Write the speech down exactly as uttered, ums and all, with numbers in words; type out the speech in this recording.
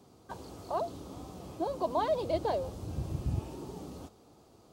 あ、なんか前に出たよ。